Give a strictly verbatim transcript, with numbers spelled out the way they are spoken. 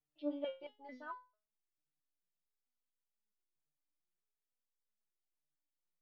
क्यों नहीं रखती अपने साथ?